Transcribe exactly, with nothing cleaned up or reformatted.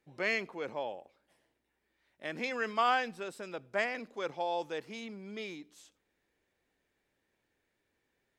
banquet hall. And he reminds us in the banquet hall that he meets